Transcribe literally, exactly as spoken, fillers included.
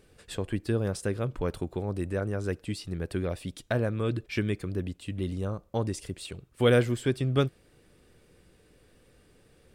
Sur Twitter et Instagram, pour être au courant des dernières actus cinématographiques à la mode, je mets comme d'habitude les liens en description. Voilà, je vous souhaite une bonne